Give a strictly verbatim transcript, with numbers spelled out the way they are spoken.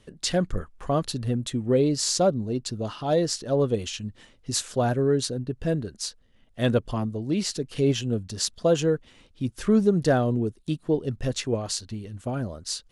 temper prompted him to raise suddenly to the highest elevation his flatterers and dependents, and upon the least occasion of displeasure he threw them down with equal impetuosity and violence.